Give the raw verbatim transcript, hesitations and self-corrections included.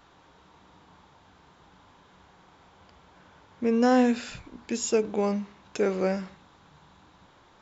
минаев бесогон тв